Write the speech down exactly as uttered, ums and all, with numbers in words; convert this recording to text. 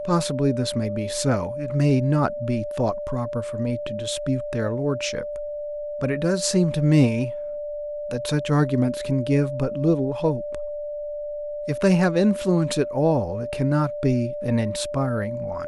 Possibly this may be so. It may not be thought proper for me to dispute their lordship. But it does seem to me that such arguments can give but little hope. If they have influence at all, it cannot be an inspiring one.